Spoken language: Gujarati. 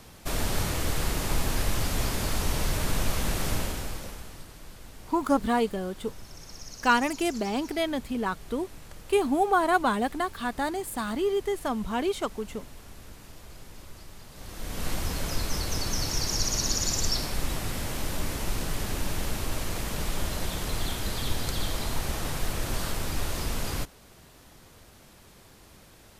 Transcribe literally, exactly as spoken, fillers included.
હું ગભરાઈ ગયો છું કારણ કે બેંકને નથી લાગતું કે હું મારા બાળકના ખાતાને સારી રીતે સંભાળી શકું છું.